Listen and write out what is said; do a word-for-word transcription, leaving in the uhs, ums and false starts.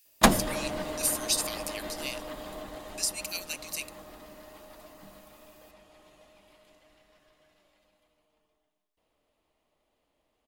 Three, the first five-year plan. This week I would like to take...